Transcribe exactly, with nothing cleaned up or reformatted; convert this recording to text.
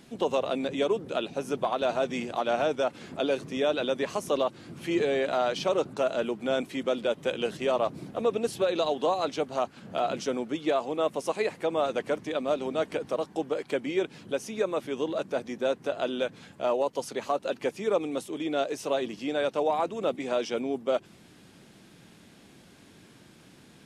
ينتظر أن يرد الحزب على هذه على هذا الاغتيال الذي حصل في شرق لبنان في بلدة الخيارة. أما بالنسبة إلى أوضاع الجبهة الجنوبية هنا فصحيح كما ذكرت أمال هناك ترقب كبير لا سيما في ظل التهديدات والتصريحات الكثيرة من مسؤولين إسرائيليين يتوعدون بها جنوب